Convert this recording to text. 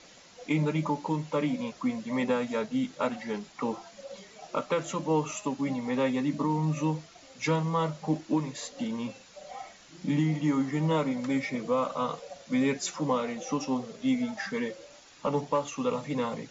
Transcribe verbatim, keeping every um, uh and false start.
Enrico Contarini, quindi medaglia di argento. Al terzo posto, quindi medaglia di bronzo, Gianmarco Onestini. Lilio Gennaro invece va a veder sfumare il suo sogno di vincere ad un passo dalla finale